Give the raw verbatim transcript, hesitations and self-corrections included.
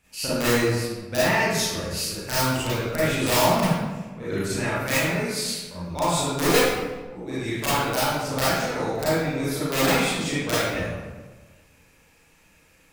Some of this bad stress that comes when the pressure's on, whether it's in our families, from loss of work, or whether you're trying to balance the budget or coping with some relationship breakdown.